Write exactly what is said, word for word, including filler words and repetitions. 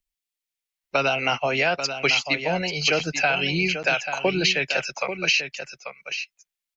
و در نهایت پشتیبان ایجاد تغییر در کل شرکتتان باشید.